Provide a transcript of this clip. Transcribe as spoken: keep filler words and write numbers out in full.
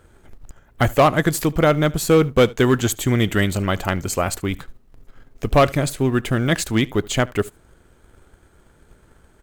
I thought I could still put out an episode, but there were just too many drains on my time this last week. The podcast will return next week with chapter